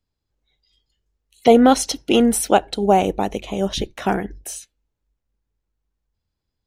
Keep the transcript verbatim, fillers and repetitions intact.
They must have been swept away by the chaotic currents.